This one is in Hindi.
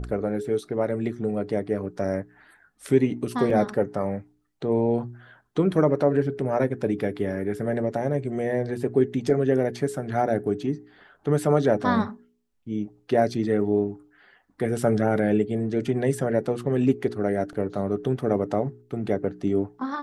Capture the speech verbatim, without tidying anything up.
करता हूँ, जैसे उसके बारे में लिख लूंगा क्या क्या होता है, फिर ही उसको हाँ याद हाँ। करता हूँ। तो तुम थोड़ा बताओ, जैसे तुम्हारा क्या तरीका क्या है? जैसे मैंने बताया ना कि मैं, जैसे कोई टीचर मुझे अगर अच्छे से समझा रहा है कोई चीज़, तो मैं समझ जाता हूँ हाँ कि क्या चीज़ है वो, कैसे समझा रहा है। लेकिन जो चीज़ नहीं समझ आता उसको मैं लिख के थोड़ा याद करता हूँ। तो तुम थोड़ा बताओ, तुम क्या करती हो? हाँ।